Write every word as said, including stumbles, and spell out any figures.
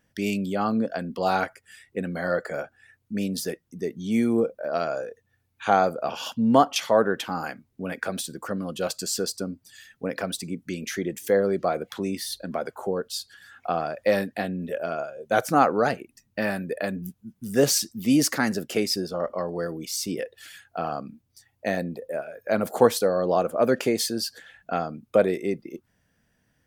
being young and Black in America means that that you uh, have a much harder time when it comes to the criminal justice system, when it comes to being treated fairly by the police and by the courts, uh, and and uh, that's not right. And and this these kinds of cases are are where we see it, um, and uh, and of course there are a lot of other cases, um, but it. it